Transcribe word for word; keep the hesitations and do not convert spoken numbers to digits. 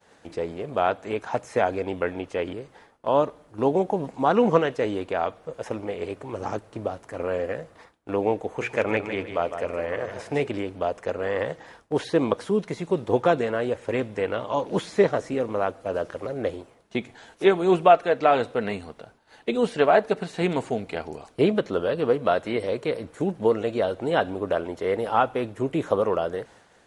चाहिए, बात एक हद से आगे नहीं बढ़नी चाहिए और लोगों को मालूम होना चाहिए कि आप असल में एक मजाक की बात कर रहे हैं, लोगों को खुश करने के लिए एक बात कर रहे हैं, हंसने के लिए एक बात कर रहे हैं। उससे मकसूद किसी को धोखा देना या फरेब देना और उससे हंसी और मजाक पैदा करना नहीं है। ठीक है, ये उस बात का इतलाक इस पर नहीं होता, लेकिन उस रिवायत का फिर सही मफहूम क्या हुआ? यही मतलब है कि भाई बात यह है कि झूठ बोलने की आदत नहीं आदमी को डालनी चाहिए। यानी आप एक झूठी खबर उड़ा दें